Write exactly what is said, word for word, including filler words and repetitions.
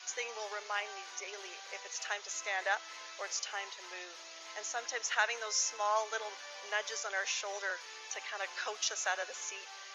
This thing will remind me daily if it's time to stand up or it's time to move. And sometimes having those small little nudges on our shoulder to kind of coach us out of the seat